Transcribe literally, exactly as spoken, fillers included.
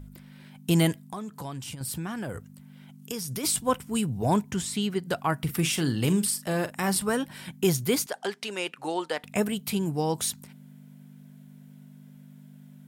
in an unconscious manner. Is this what we want to see with the artificial limbs uh, as well? Is this the ultimate goal, that everything works